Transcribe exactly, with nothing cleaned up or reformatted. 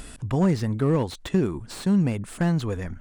Boys and girls, too, soon made friends with him.